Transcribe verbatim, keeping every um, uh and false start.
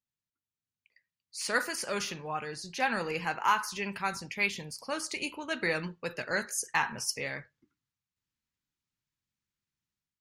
Surface ocean waters generally have oxygen concentrations close to equilibrium with the Earth's atmosphere.